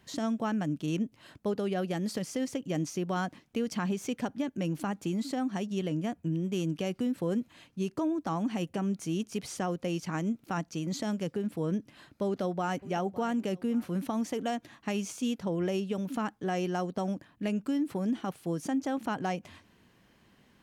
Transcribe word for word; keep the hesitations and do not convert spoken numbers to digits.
相關文件。報道有引述消息人士話，調查係涉及一名發展商喺二零一五年嘅捐款，而工黨係禁止接受地產發展商嘅捐款。報道話，有關嘅捐款方式呢係試圖利用法例漏洞，令捐款合乎新州法例。